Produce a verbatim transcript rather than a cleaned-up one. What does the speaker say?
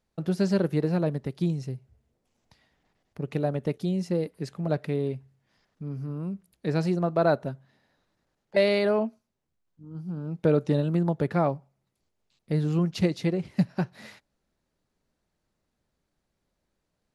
¿Cuánto usted se refiere a la M T quince? Porque la M T quince es como la que... ujú, esa sí es más barata. Pero... ujú, pero tiene el mismo pecado. Eso es un chéchere.